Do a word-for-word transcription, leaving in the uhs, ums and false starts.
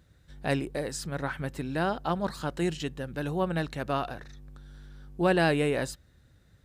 اليأس من رحمة الله أمر خطير جدا، بل هو من الكبائر. ولا ييأس